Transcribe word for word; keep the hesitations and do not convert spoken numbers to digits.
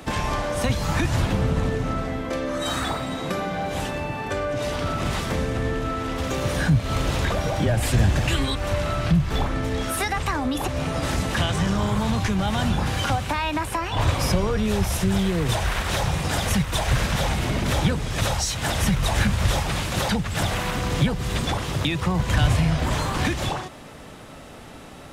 せいふっ。安らか姿を見せ、風の赴くままに答えなさい。総流水曜せいよっしせいとよっ行こう風よふっ。